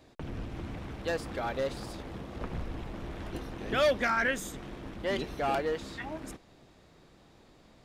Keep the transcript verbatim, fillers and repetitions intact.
Yes, goddess. Yes, Go, goddess! Yes, goddess.